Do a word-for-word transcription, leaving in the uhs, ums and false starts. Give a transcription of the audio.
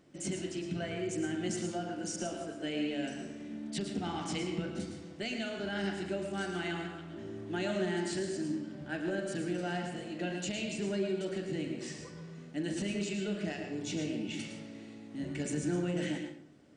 Nativity plays, and I missed a lot of the stuff that they uh, took part in, but they know that I have to go find my own, my own answers, and I've learned to realize that you've got to change the way you look at things, and the things you look at will change, because there's no way to